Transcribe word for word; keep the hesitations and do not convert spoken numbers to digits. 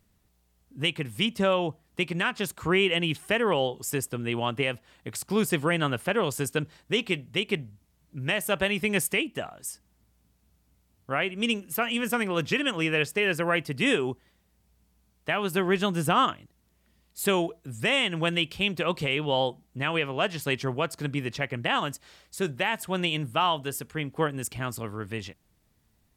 they could veto, they could not just create any federal system they want. They have exclusive reign on the federal system. They could they could mess up anything a state does, right? Meaning even something legitimately that a state has a right to do, that was the original design. So then when they came to, okay, well, now we have a legislature, what's going to be the check and balance? So that's when they involved the Supreme Court in this Council of Revision.